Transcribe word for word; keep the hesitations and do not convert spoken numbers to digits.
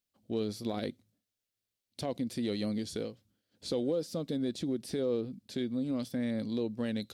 was like talking to your younger self. So what's something that you would tell to, you know what I'm saying, little Brandon